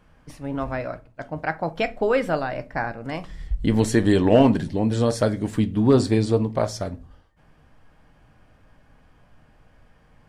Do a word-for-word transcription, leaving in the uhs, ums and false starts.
Isso em Nova York. Para comprar qualquer coisa lá é caro, né? E você vê Londres, Londres é uma cidade que eu fui duas vezes no ano passado.